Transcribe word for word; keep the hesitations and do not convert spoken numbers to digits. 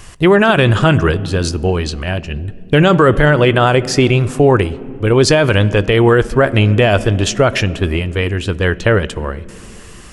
They were not in hundreds, as the boys imagined, their number apparently not exceeding forty, but it was evident that they were threatening death and destruction to the invaders of their territory.